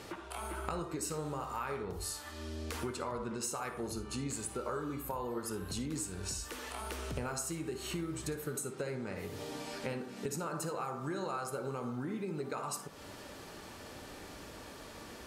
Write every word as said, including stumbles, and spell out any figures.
I look at some of my idols, which are the disciples of Jesus, the early followers of Jesus, and I see the huge difference that they made. And it's not until I realize that when I'm reading the gospel